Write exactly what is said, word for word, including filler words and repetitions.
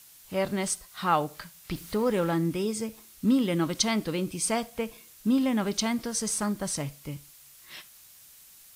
Ernest Hauck, pittore olandese, millenovecentoventisette millenovecentosessantasette.